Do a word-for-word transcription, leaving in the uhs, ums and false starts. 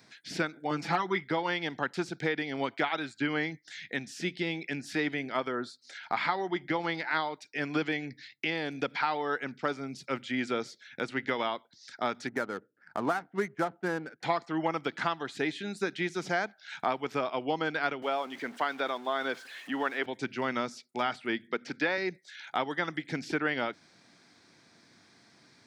sent ones? How are we going and participating in what God is doing and seeking and saving others? Uh, how are we going out and living in the power and presence of Jesus as we go out uh, together? Uh, last week, Justin talked through one of the conversations that Jesus had uh, with a, a woman at a well, and you can find that online if you weren't able to join us last week. But today, uh, we're going to be considering a